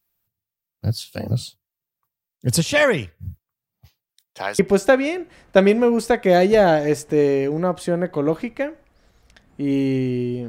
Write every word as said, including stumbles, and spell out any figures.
That's famous. It's a sherry. Y pues está bien. También me gusta que haya este una opción ecológica. Y